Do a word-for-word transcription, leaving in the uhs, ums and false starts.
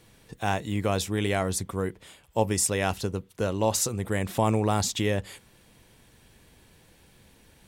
uh, you guys really are as a group, obviously after the, the loss in the grand final last year.